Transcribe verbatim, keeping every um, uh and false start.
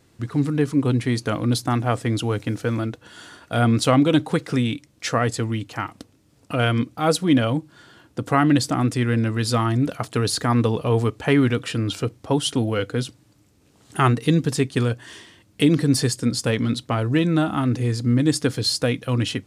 We come from different countries, don't understand how things work in Finland. Um, so I'm going to quickly try to recap. Um, as we know, the Prime Minister Antti Rinne resigned after a scandal over pay reductions for postal workers, and in particular, inconsistent statements by Rinne and his Minister for State Ownership